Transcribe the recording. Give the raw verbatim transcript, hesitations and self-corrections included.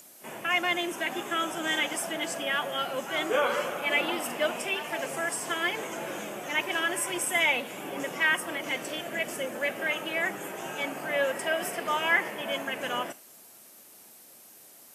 Hi, my name's Becky Conzelman. I just finished the Outlaw Open, and I used goat tape for the first time. And I can honestly say, in the past when I've had tape rips, they've ripped right here, and through toes to bar, they didn't rip at all.